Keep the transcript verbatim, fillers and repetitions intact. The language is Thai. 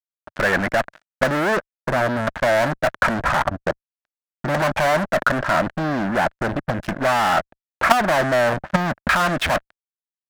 เรียนนะครับวันนี้เรามาพร้อมกับคำถามเรามาพร้อมกับคำถามที่อยากเตือนทุกคนคิดว่าถ้าเรามองที่ข้ามช็อต